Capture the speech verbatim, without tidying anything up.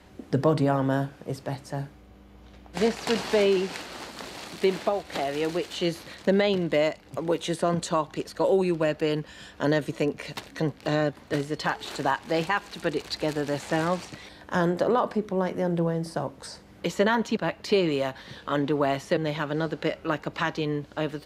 The body armour is better. This would be the bulk area, which is the main bit, which is on top. It's got all your webbing and everything can, uh, is attached to that. They have to put it together themselves. And a lot of people like the underwear and socks. It's an antibacteria underwear, so they have another bit like a padding over the